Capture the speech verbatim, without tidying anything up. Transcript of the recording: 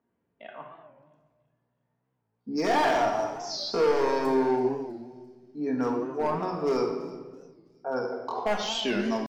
Yeah. Yeah, so, you know, one of the uh, question of